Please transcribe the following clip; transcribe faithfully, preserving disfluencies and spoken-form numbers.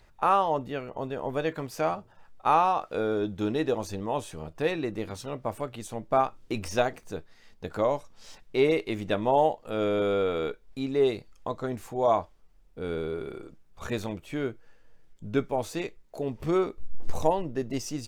à, on, dire, on, on va dire comme ça, à euh, donner des renseignements sur un tel et des renseignements parfois qui ne sont pas exacts, d'accord? Et évidemment, euh, il est encore une fois euh, présomptueux de penser qu'on peut prendre des décisions